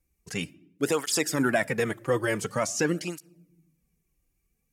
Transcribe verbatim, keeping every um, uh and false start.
With over six hundred academic programs across seventeen